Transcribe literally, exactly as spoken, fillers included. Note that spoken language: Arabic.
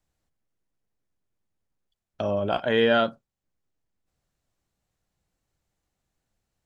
اه لا هي